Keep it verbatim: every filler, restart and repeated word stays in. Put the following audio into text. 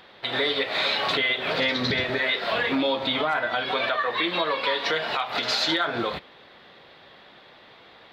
Leyes que en vez de motivar al cuentapropismo lo que ha hecho es asfixiarlo.